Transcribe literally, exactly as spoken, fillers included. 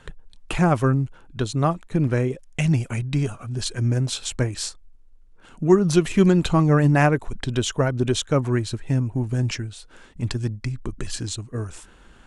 Cavern does not convey any idea of this immense space. Words of human tongue are inadequate to describe the discoveries of him who ventures into the deep abysses of earth.